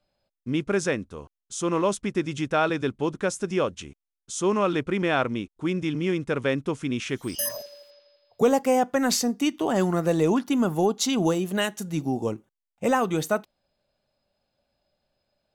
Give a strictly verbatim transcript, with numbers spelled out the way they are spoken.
Mi presento. Sono l'ospite digitale del podcast di oggi. Sono alle prime armi, quindi il mio intervento finisce qui. Quella che hai appena sentito è una delle ultime voci WaveNet di Google e l'audio è stato